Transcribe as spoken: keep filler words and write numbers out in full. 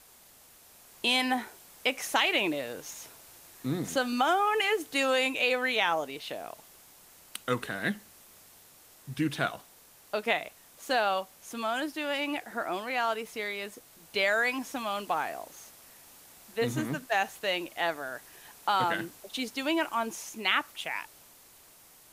In exciting news, mm. Simone is doing a reality show. Okay. Do tell. Okay. So, Simone is doing her own reality series, Daring Simone Biles. This mm-hmm. is the best thing ever. Um, okay. She's doing it on Snapchat.